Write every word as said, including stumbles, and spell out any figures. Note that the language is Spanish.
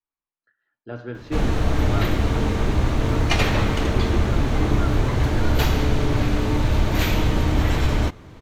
Las versiones más